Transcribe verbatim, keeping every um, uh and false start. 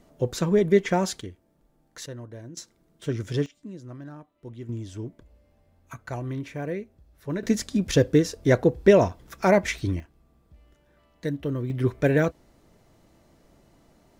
Obsahuje dvě části. Xenodens, což v řečtině znamená podivný zub, a Kalminčary, fonetický přepis jako pila v arabštině. Tento nový druh predátorů